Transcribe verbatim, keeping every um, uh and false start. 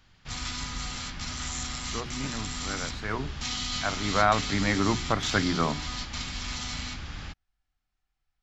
Dos minuts rere seu arribà el primer grup perseguidor.